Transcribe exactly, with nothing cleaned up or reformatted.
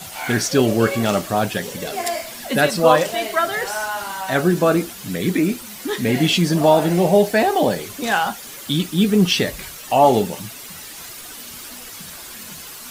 they're still working on a project together. Is That's it why both Fake brothers? Everybody, maybe, maybe she's involving the whole family. Yeah. E- even Chick, all of them.